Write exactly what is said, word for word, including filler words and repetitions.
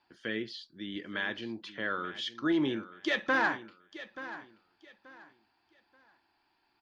face the imagined terror, screaming, "Get back! Get back! Get back! Get back!"